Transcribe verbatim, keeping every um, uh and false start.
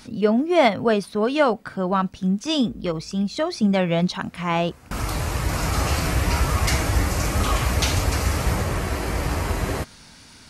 永远为所有渴望平静、有心修行的人敞开。